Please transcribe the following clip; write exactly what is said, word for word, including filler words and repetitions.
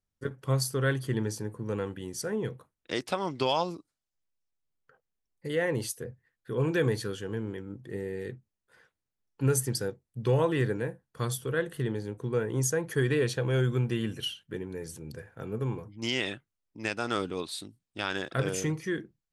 Ve pastoral kelimesini kullanan bir insan yok. E tamam, doğal. E yani işte onu demeye çalışıyorum. Emmim. E, nasıl diyeyim sana? Doğal yerine pastoral kelimesini kullanan insan köyde yaşamaya uygun değildir benim nezdimde. Anladın mı? Niye? Neden öyle olsun? Yani Abi e, çünkü